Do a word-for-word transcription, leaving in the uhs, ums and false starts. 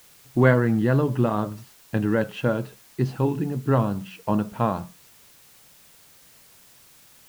wearing yellow gloves and a red shirt, is holding a branch on a path.